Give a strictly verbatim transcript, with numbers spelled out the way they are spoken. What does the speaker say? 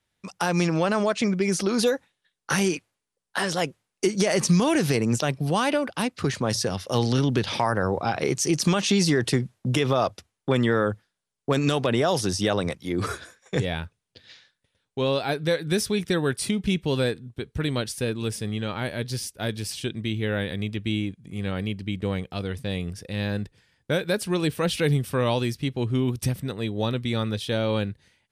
I mean, when I'm watching The Biggest Loser, I, I was like, yeah, it's motivating. It's like, why don't I push myself a little bit harder? It's it's much easier to give up when you're when nobody else is yelling at you. Yeah. Well, I, there, this week there were two people that pretty much said, "Listen, you know, I, I just I just shouldn't be here. I, I need to be, you know, I need to be doing other things." And that, that's really frustrating for all these people who definitely want to be on the show and